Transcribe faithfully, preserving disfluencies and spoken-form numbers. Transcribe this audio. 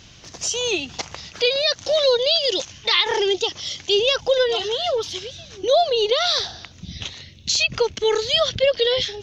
Sí, tenía culo negro. Ah, mentira, tenía culo negro. No, mirá. Chicos, por Dios, espero que lo vean.